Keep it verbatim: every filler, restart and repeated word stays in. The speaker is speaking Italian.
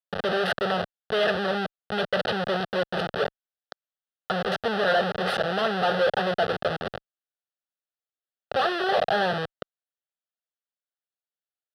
Riescono per non metterci in pericolo ovunque. Quando spingono la busta non va aveva del tempo. Quando um,